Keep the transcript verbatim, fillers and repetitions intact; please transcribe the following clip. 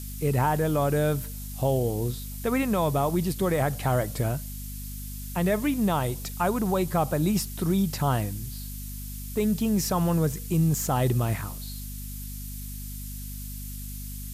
it had a lot of holes that we didn't know about. We just thought it had character. And every night I would wake up at least three times thinking someone was inside my house.